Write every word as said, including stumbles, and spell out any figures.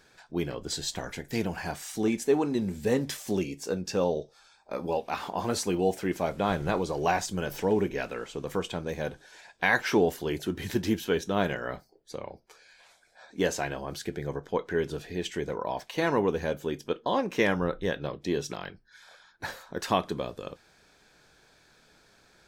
We know this is Star Trek. They don't have fleets. They wouldn't invent fleets until, uh, well, honestly, Wolf three five nine, and that was a last-minute throw-together. So the first time they had actual fleets would be the Deep Space Nine era. So, yes, I know, I'm skipping over periods of history that were off-camera where they had fleets, but on-camera, yeah, no, D S nine. I talked about that.